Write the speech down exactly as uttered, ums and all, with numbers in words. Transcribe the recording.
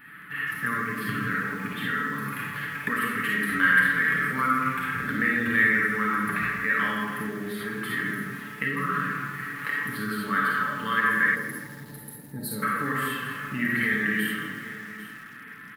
Now we'll consider their whole material one. Of course, if we change the max negative one and the min negative one, it all pulls into a line. So this is why it's called line fade. And so, of course, you can do some